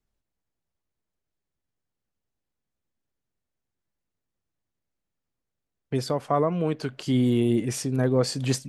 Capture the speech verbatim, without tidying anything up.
O pessoal fala muito que esse negócio de